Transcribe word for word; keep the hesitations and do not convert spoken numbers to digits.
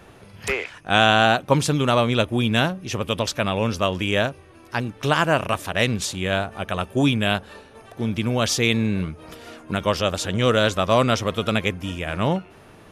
Sí. Uh, com se'n donava a mi la cuina, i sobretot els canelons del dia, en clara referència a que la cuina continua sent una cosa de senyores, de dones, sobretot en aquest dia, no?